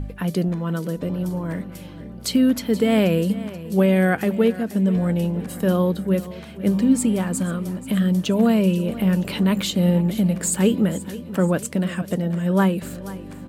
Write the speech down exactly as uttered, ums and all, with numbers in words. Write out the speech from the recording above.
I didn't want to live anymore, to today, where I wake up in the morning filled with enthusiasm and joy and connection and excitement for what's going to happen in my life.